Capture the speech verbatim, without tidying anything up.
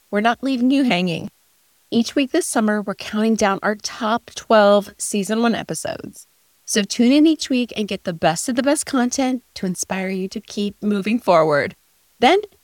we're not leaving you hanging. Each week this summer, we're counting down our top twelve season one episodes. So tune in each week and get the best of the best content to inspire you to keep moving forward. Then